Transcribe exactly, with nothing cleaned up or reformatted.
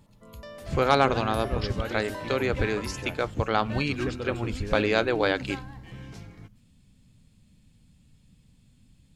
Fue galardonado por su trayectoria periodística por la muy ilustre Municipalidad de Guayaquil.